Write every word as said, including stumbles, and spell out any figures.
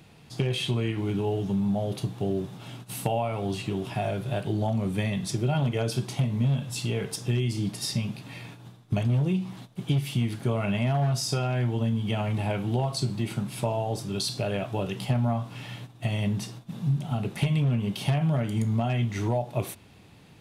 especially with all the multiple files you'll have at long events. If it only goes for ten minutes, yeah, it's easy to sync manually. If you've got an hour, say, well then you're going to have lots of different files that are spat out by the camera, and uh, depending on your camera, you may drop a